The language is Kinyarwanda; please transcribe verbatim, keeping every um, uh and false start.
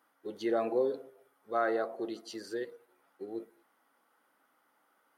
ugira ngo bayakurikize ubutegetsi